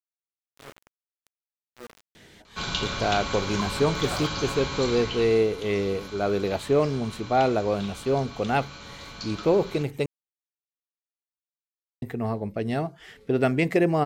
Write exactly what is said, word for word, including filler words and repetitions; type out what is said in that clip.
esta coordinación que existe, ¿cierto?, desde eh, la delegación municipal, la gobernación, CONAF y todos quienes tengan que nos acompañaban, pero también queremos